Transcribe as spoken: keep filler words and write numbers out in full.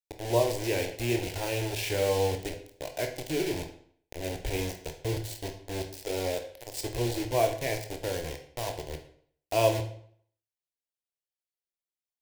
love the idea behind the show, the executing, and then pays the host with this uh, supposed podcast apparently, probably. Um,